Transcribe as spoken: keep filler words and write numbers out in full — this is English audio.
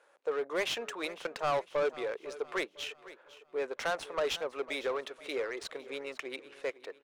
The regression to infantile phobia is the breach, where the transformation of libido into fear is conveniently effected.